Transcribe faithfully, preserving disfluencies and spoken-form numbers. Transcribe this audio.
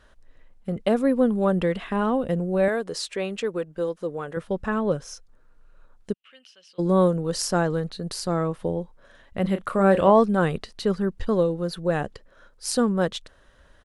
and everyone wondered how and where the stranger would build the wonderful palace. The princess alone was silent and sorrowful, and had cried all night till her pillow was wet, so much